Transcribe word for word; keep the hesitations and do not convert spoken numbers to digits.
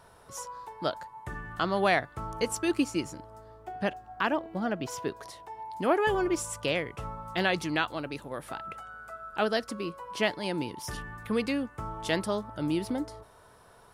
Look, I'm aware, it's spooky season, but I don't want to be spooked, nor do I want to be scared, and I do not want to be horrified. I would like to be gently amused. Can we do gentle amusement?